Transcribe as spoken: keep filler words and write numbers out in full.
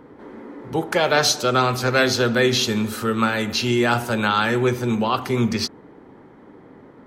Book a restaurant reservation for my G F and I within walking distance.